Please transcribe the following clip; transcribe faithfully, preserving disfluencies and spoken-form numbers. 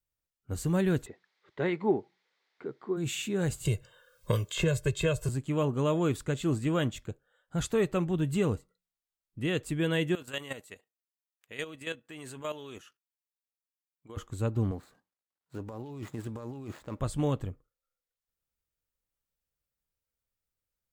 На самолете. В тайгу. Какое счастье! Он часто-часто закивал головой и вскочил с диванчика. А что я там буду делать? Дед тебе найдет занятие. И у деда ты не забалуешь. Гошка задумался. Забалуешь, не забалуешь, там посмотрим.